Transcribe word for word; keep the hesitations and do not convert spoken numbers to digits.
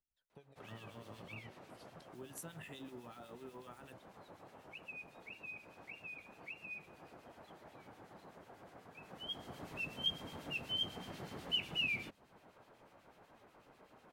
ولسان حلو وع- وعلى.